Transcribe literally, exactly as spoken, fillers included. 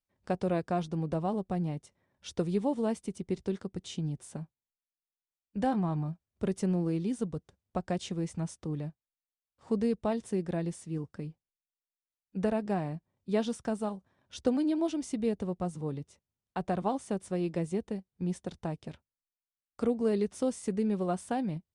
которая каждому давала понять, что в его власти теперь только подчиниться. «Да, мама», – протянула Элизабет, покачиваясь на стуле. Худые пальцы играли с вилкой. «Дорогая, я же сказал, что мы не можем себе этого позволить», – оторвался от своей газеты мистер Такер. Круглое лицо с седыми волосами